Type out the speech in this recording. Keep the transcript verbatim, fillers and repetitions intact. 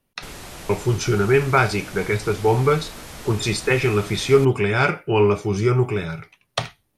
El funcionament bàsic d'aquestes bombes consisteix en la fissió nuclear o en la fusió nuclear.